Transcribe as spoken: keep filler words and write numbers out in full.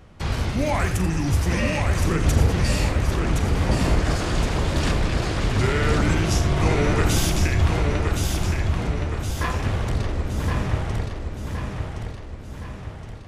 Why do you flee, Kratos? There is no escape, no escape, no escape.